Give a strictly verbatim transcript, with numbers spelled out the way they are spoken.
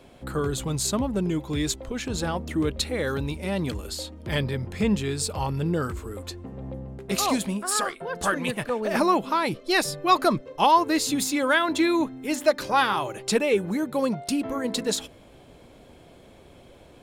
occurs when some of the nucleus pushes out through a tear in the annulus and impinges on the nerve root. Excuse oh, me, sorry, uh, pardon me. Hello, hi, yes, welcome. All this you see around you is the cloud. Today we're going deeper into this